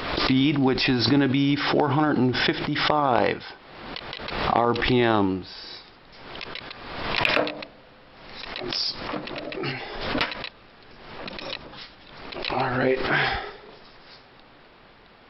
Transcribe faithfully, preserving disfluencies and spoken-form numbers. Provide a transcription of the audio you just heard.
speed, which is going to be four hundred fifty-five R P Ms. All right.